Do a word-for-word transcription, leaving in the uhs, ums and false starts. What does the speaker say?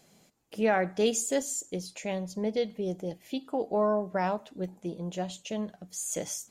Giardiasis is transmitted via the fecal-oral route with the ingestion of cysts.